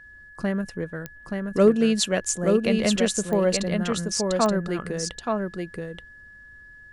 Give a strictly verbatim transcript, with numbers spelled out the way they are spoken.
Klamath River. Klamath Road River. leaves Rhett's Lake Road and enters Rhett's the forest and, and enters the forest tolerably and good. Tolerably good.